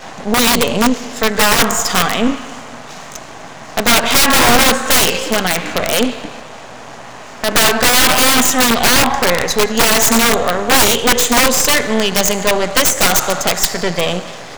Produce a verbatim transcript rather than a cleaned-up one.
waiting for God's time, about having more faith when I pray, about God answering all prayers with yes, no, or wait, which most certainly doesn't go with this gospel text for today,